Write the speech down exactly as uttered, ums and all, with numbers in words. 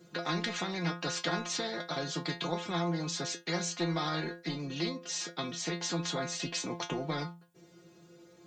angefangen hat das Ganze, also getroffen haben wir uns das erste Mal in Linz am sechsundzwanzigsten Oktober